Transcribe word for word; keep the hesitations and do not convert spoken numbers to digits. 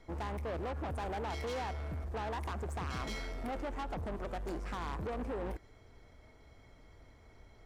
การเกิดโรคหัวใจและหลอดเลือดร้อยละสามสิบสามเมื่อเทียบเท่ากับคนปกติค่ะรวมถึง